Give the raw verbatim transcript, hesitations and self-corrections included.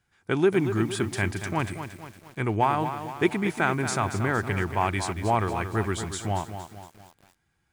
They live in groups of ten to twenty. In the wild, they can be found in South America near bodies of water like rivers and swamps.